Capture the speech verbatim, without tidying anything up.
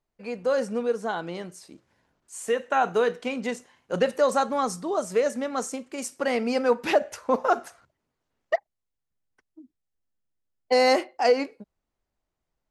Peguei dois números a menos, filho. Você tá doido? Quem disse? Eu devo ter usado umas duas vezes, mesmo assim, porque espremia meu pé todo. É, aí